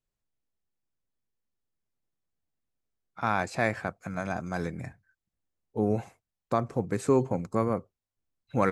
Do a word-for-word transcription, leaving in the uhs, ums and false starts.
อ่าใช่ครับอันนั้นแหละมาเลยเนี่ยโอ้ตอนผมไปสู้ผมก็แบบหัว